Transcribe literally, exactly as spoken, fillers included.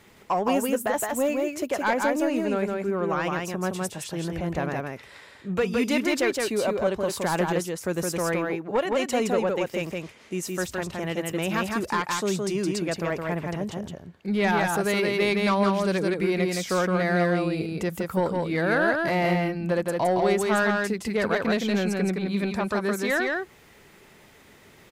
always, always the best, the best way, way to get, to get eyes, eyes on you, even though I think we were relying on it so much, especially in the pandemic. pandemic. But, but you, you did reach out to, to a political strategist for the story. What did they tell you about what they think these first-time candidates may have to actually do to get the right kind of attention? Yeah, so they they acknowledged that it would be an extraordinarily difficult year, and that it's always hard to get recognition, and it's going to be even tougher this year.